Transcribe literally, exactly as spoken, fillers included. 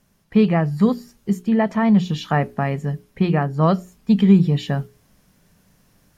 Pegasus ist die lateinische Schreibweise, Pegasos die griechische.